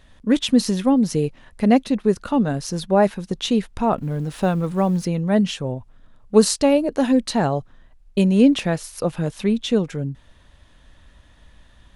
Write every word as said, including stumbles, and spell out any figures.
Rich Missus Romsey, connected with commerce as wife of the chief partner in the firm of Romsey and Renshaw, was staying at the hotel in the interests of her three children.